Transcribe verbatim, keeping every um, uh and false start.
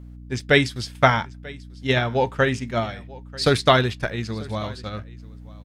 This bass was fat. Yeah, what a crazy guy. So stylish to Azel as well. So.